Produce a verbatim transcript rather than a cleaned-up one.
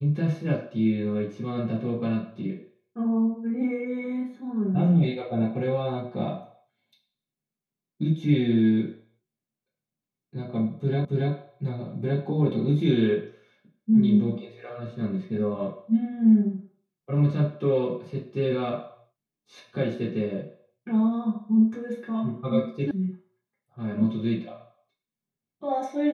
インターステラーっていうのが一番妥当かなっていう。ああ、ええ、そうなんです何の映画かなこれはなんか、宇宙、なんかブラ、ブラ、なんかブラックホールとか宇宙ね。に冒険する話なんですけど、うん。これもちゃんと設定がしっかりしてて、ああ、本当ですか。科学的、ね。はい、基づいた。ああ、そういう